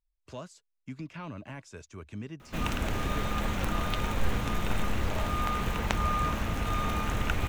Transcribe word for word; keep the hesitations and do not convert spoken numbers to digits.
Plus, you can count on access to a committed team.